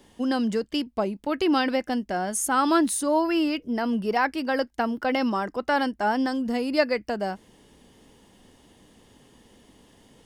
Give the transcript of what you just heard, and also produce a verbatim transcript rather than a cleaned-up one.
ಅವ್ರು ನಮ್ ಜೊತಿ ಪೈಪೋಟಿ ಮಾಡ್ಬೇಕಂತ ಸಾಮಾನ್ ಸೋವಿ ಇಟ್ ನಮ್ ಗಿರಾಕಿಗಳಿಗ್ ತಮ್ ಕಡೆ ಮಾಡ್ಕೊತಾರಂತ ನಂಗ್ ಧೈರ್ಯಗೆಟ್ಟದ.